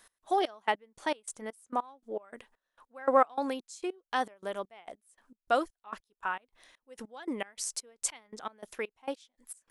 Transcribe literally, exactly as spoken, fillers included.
Hoyle had been placed in a small ward where were only two other little beds, both occupied, with one nurse to attend on the three patients.